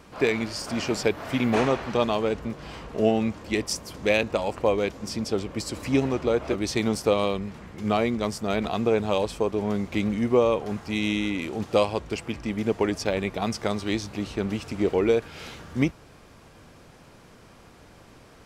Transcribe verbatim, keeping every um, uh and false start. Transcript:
Die schon seit vielen Monaten daran arbeiten und jetzt während der Aufbauarbeiten sind es also bis zu vierhundert Leute. Wir sehen uns da neuen, ganz neuen anderen Herausforderungen gegenüber und, die, und da, hat, da spielt die Wiener Polizei eine ganz, ganz wesentliche und wichtige Rolle mit.